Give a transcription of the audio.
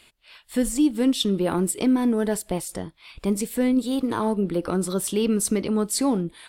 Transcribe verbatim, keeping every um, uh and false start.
Für sie wünschen wir uns immer nur das Beste, denn sie füllen jeden Augenblick unseres Lebens mit Emotionen